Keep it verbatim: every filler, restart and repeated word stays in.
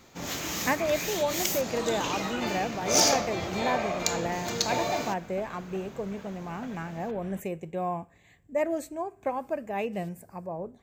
அதை எப்படி ஒன்று சேர்க்குறது அப்படின்ற வழிகாட்டல் இல்லாததுனால படத்தை பார்த்து அப்படியே கொஞ்சம் கொஞ்சமாக நாங்கள் ஒன்று சேர்த்துட்டோம். There was no proper guidance about